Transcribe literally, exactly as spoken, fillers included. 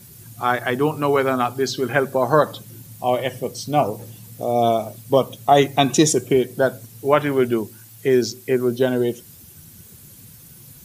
I, I don't know whether or not this will help or hurt our efforts now, uh, but I anticipate that what it will do is it will generate